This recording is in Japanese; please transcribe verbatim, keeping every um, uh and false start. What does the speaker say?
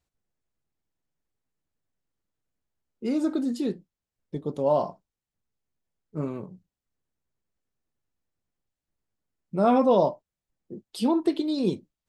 永続でじゅうってことは、うん。なるほど。基本的に